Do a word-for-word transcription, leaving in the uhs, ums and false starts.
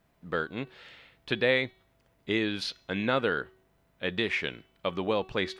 Burton. Today is another edition of the Well Placed